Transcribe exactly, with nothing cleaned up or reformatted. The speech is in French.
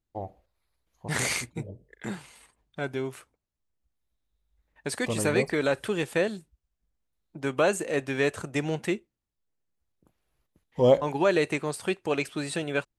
Bon, franchement, incroyable. Ah, de ouf. Est-ce que tu T'en as une savais que autre? la tour Eiffel, de base, elle devait être démontée? Ouais. En gros, elle a été construite pour l'exposition universelle.